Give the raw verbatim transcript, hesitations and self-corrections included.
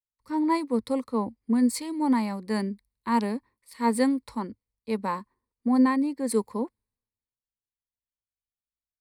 सुखांनाय बथलखौ मोनसे मनायाव दोन आरो साजों थन, एबा मनानि गोजौखौ